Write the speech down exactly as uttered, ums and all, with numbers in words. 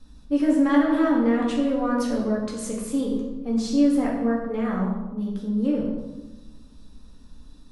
Because Madame How naturally wants her work to succeed, and she is at work now, making you.